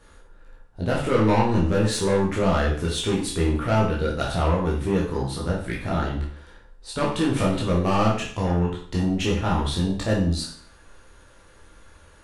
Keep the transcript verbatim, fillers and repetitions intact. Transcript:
And after a long and very slow drive, the streets being crowded at that hour with vehicles of every kind, stopped in front of a large, old, dingy house in Thames.